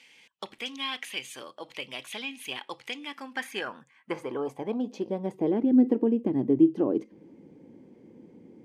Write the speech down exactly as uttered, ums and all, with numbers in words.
Obtenga acceso, obtenga excelencia, obtenga compasión. Desde el oeste de Michigan hasta el área metropolitana de Detroit.